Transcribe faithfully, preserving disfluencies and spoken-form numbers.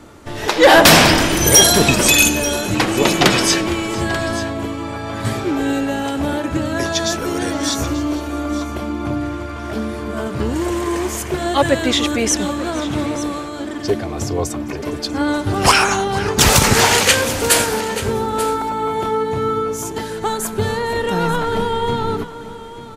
Господица! Господица! Opet pišeš pismo. Čekam nas u osam prije kuće.